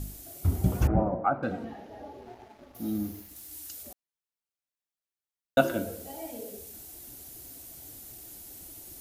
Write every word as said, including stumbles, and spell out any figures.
واو عسل. امم دخل